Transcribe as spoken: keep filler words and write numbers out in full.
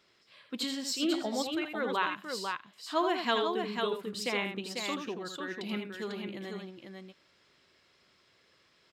which is a scene almost played for laughs. How the hell did we go from Sam being a social worker to him killing in the name?